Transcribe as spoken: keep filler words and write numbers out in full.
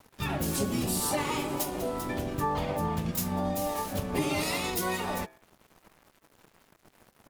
To be sad, be angry.